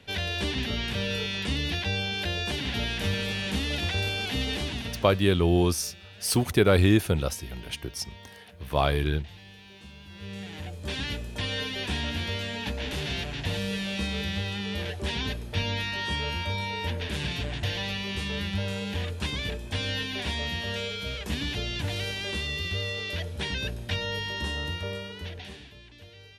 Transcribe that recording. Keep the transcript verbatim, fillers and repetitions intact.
Bei dir los, such dir da Hilfe und lass dich unterstützen, weil